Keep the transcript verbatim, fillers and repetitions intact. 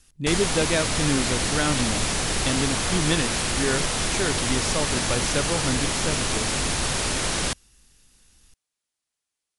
Native dugout canoes are surrounding us, and in a few minutes we are sure to be assaulted by several hundred savages.